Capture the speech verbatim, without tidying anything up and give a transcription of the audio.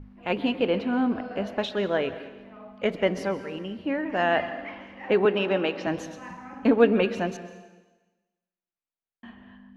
I can't get into them, especially like it's been so rainy here that it wouldn't even make sense. It wouldn't make sense